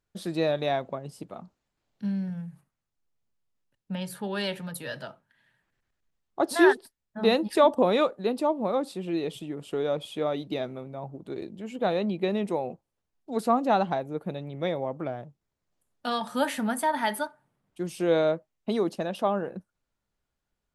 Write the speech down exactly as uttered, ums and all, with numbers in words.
世界的恋爱关系吧。嗯，没错，我也这么觉得。啊，其那实嗯，连你说交朋友，连交朋友其实也是有时候要需要一点门当户对的，就是感觉你跟那种富商家的孩子，可能你们也玩不来，呃和什么家的孩子？就是很有钱的商人。